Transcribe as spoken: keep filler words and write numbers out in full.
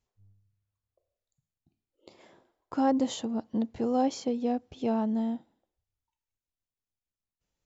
кадышева напилася я пьяная